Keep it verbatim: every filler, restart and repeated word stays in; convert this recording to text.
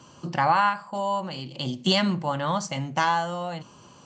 trabajo, el, el tiempo, ¿no? Sentado en